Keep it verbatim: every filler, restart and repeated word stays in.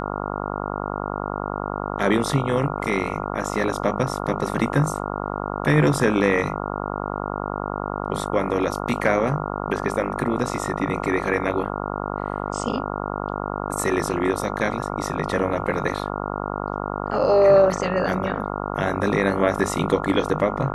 había un señor que hacía las papas, papas fritas, pero se le, pues cuando las picaba, ves que están crudas y se tienen que dejar en agua. Sí. Se les olvidó sacarlas y se le echaron a perder. Oh, se le dañó. Ándale, eran más de cinco kilos de papa